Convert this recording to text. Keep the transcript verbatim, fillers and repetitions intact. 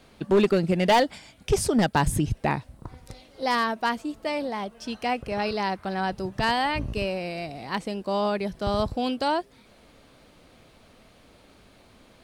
el público en general, ¿qué es una pasista? La pasista es la chica que baila con la batucada, que hacen coreos todos juntos.